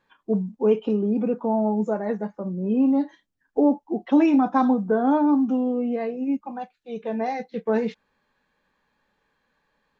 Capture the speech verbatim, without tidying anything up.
o, o equilíbrio com os horários da família, o, o clima está mudando, e aí como é que fica, né? Tipo, a gente